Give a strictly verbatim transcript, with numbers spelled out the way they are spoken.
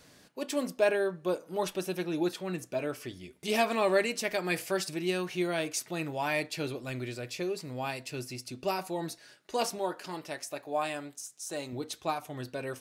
Which one's better, but more specifically, which one is better for you? If you haven't already, check out my first video. Here I explain why I chose what languages I chose and why I chose these two platforms, plus more context like why I'm saying which platform is better